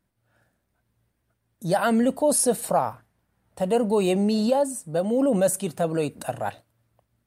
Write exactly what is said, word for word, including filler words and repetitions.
የአምልኮ ስፍራ ተደርጎ የሚያዝ በሙሉ መስጊድ ተብሎ ይጠራል